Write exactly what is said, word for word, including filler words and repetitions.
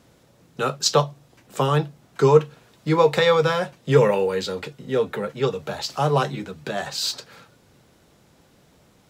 No, stop. Fine. Good. You okay over there? You're always okay. You're great. You're the best. I like you the best.